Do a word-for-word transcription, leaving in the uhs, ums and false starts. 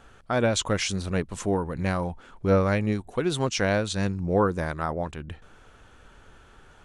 I'd asked questions the night before, but now, well, I knew quite as much as, and more than, I wanted.